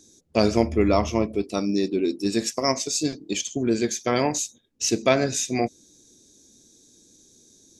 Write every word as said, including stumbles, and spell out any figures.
Par exemple, l'argent, il peut t'amener de- des expériences aussi. Et je trouve les expériences, c'est pas nécessairement